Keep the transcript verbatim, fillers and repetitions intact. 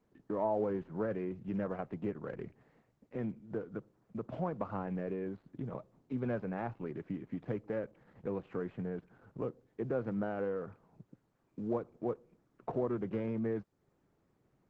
you're always ready. You never have to get ready. And the, the, the point behind that is, you know, even as an athlete, if you, if you take that illustration is, look, it doesn't matter what, what quarter the game is.